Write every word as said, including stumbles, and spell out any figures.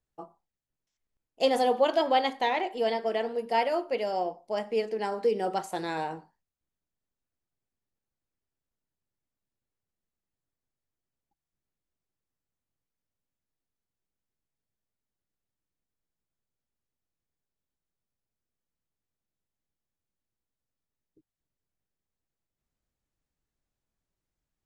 En los aeropuertos van a estar y van a cobrar muy caro, pero puedes pedirte un auto y no pasa nada.